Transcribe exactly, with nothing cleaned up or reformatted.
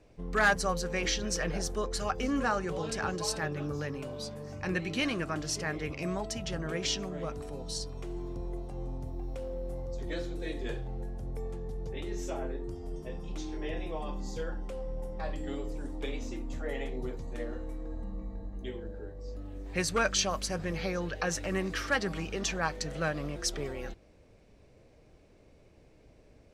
Brad's observations and his books are invaluable to understanding millennials and the beginning of understanding a multi-generational workforce. So guess what they did? They decided that each commanding officer had to go through basic training with their new recruits. His workshops have been hailed as an incredibly interactive learning experience.